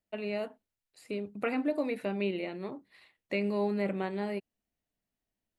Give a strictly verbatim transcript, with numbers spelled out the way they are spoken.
En realidad, sí. Por ejemplo, con mi familia, ¿no? Tengo una hermana de